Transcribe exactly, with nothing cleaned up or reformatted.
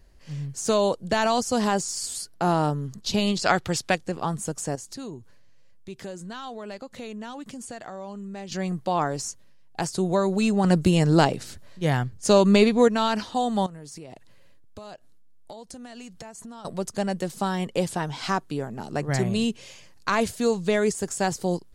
Mm-hmm. So that also has um, changed our perspective on success too, because now we're like, okay, now we can set our own measuring bars as to where we want to be in life. Yeah. So maybe we're not homeowners yet, but ultimately that's not what's going to define if I'm happy or not. Like right. to me, I feel very successful